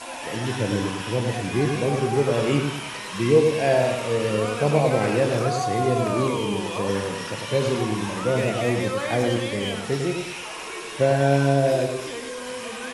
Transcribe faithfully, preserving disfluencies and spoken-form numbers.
لان لما بتجربها في البيت برضه بيبقى ايه بيبقى آه طبقه معينه بس هي اللي ايه بتختزل الموضوع ده او بتحاول تنفذه. ف